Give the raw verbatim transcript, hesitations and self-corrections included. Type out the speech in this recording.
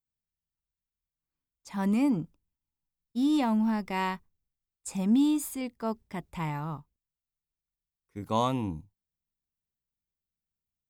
저는 이 영화가 재미있을 것 같아요. 그건